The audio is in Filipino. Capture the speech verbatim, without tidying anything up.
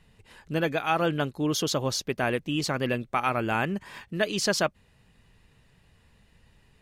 na nag-aaral ng kurso sa hospitality sa kanilang paaralan na isa sa